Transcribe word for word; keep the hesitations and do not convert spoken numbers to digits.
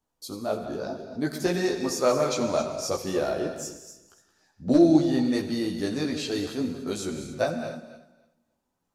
Sunlar diye. Nükteli mısralar şunlar. Safiye'ye ait. Bu yeni nebi gelir şeyhin özünden,